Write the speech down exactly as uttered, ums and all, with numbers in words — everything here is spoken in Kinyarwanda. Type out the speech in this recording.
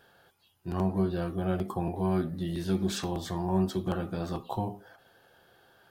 Nubwo byagorana ariko ngo ni byiza gusoza umunsi ugaragaza ko